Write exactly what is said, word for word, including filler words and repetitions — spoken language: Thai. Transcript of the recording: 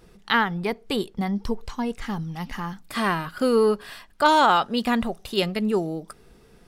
อ่านญัตตินั้นทุกถ้อยคำนะคะค่ะคือก็มีการถกเถียงกันอยู่